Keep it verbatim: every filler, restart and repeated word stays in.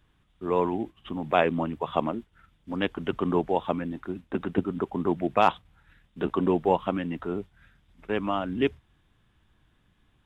loolu sunu baay moo ñu ko xamal mu nekk dëkkandoo boo xamee ni que dëgg dëgg dëkkandoo bu baax dëkkandoo boo xamee ni que vraiment lépp